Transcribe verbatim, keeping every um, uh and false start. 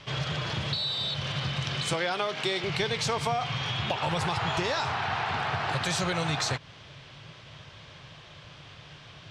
Soriano gegen Königshofer. Boah, was macht denn der? Das habe ich noch nie gesehen.